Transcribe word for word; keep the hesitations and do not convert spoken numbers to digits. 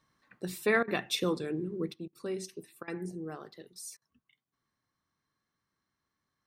The Farragut children were to be placed with friends and relatives.